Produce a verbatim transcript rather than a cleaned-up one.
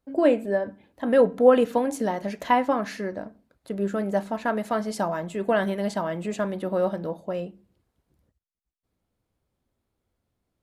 柜子它没有玻璃封起来，它是开放式的，就比如说你在放上面放一些小玩具，过两天那个小玩具上面就会有很多灰。